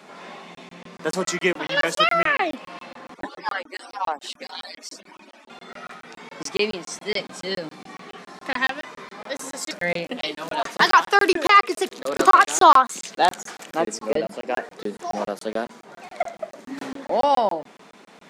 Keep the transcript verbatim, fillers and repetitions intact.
That's what you get when you mess with me. Oh my gosh, guys. He's gave me a stick, too. Can I have it? This is a super great. Hey, no one else I got thirty packets of hot sauce. That's, that's good. What else I got? Dude, what else I got? Oh.